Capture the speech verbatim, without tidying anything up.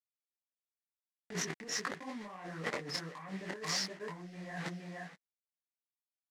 His physical motto is Omnia Omnia.